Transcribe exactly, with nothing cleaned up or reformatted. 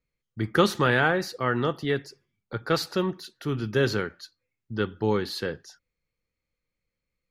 "Because my eyes are not yet accustomed to the desert," the boy said.